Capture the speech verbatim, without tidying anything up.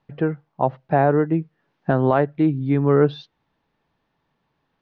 He is a writer of parody and lightly humorous